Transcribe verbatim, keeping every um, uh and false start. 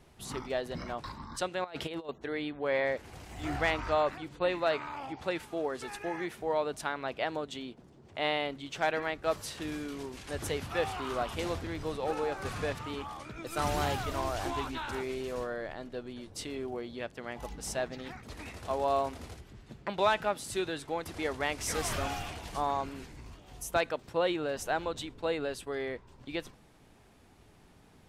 so if you guys didn't know. Something like Halo three where you rank up, you play like, you play fours, it's four v four all the time like M L G, and you try to rank up to, let's say fifty, like Halo three goes all the way up to fifty. It's not like, you know, M W three or M W two where you have to rank up to seventy. Oh well, on Black Ops two there's going to be a rank system. Um, it's like a playlist, M L G playlist, where you get to